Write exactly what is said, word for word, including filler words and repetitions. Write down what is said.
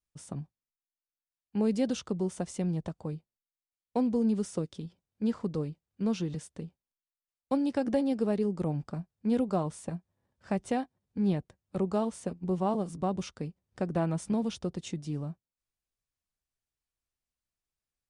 Мой дедушка был совсем не такой. Он был невысокий, не худой, но жилистый. Он никогда не говорил громко, не ругался, хотя, нет, ругался, бывало, с бабушкой, когда она снова что-то чудила.